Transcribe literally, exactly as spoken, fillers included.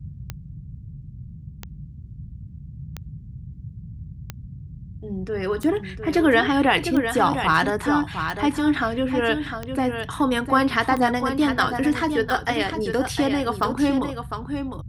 嗯，对，我觉得嗯，他对，这个人我觉得还有点儿挺他这个人还有点儿挺狡猾的，他狡猾的，他经他常就是他经常就在是后面在观察大后面家那个电脑，观察大家就是那个电脑，他觉得，就是哎呀，你都他觉得，哎呀，贴那个你都防窥膜，贴那个防窥膜。